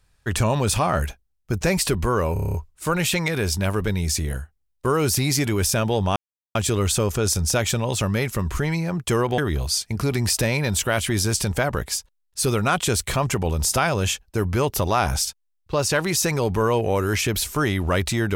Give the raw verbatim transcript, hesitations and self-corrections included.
Home was hard, but thanks to Burrow, furnishing it has never been easier. Burrow's easy-to-assemble modular sofas and sectionals are made from premium, durable materials, including stain and scratch-resistant fabrics. So they're not just comfortable and stylish, they're built to last. Plus, every single Burrow order ships free right to your door.